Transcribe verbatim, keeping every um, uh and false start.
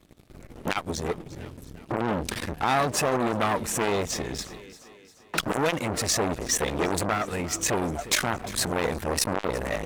That was it. Mm. I'll tell you about theatres. We went in to see this thing. It was about these two tramps waiting for this mirror there.